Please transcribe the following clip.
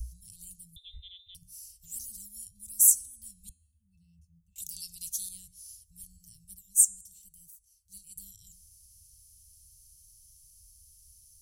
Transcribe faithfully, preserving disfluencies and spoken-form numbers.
الأمريكية من من عاصمة الحدث للإضاءة.